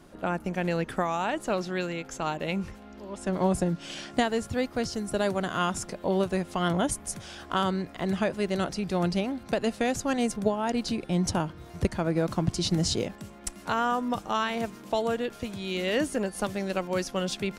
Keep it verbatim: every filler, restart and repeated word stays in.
I think I nearly cried, so it was really exciting. Awesome, awesome. Now, there's three questions that I want to ask all of the finalists, um, and hopefully they're not too daunting. But the first one is, why did you enter the CoverGirl competition this year? Um, I have followed it for years, and it's something that I've always wanted to be